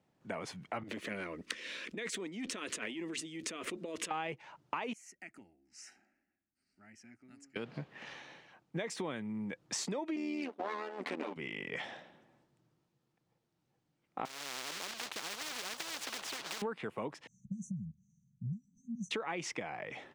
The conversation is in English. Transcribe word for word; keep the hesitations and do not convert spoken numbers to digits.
That was, I'm a big fan of that one. Next one, Utah tie, University of Utah football tie, Ice Eccles. Rice Eccles. That's good. Next one, Snowby-Wan Kenobi. Uh, I really, I think that's a good work here, folks. Mister Ice Guy.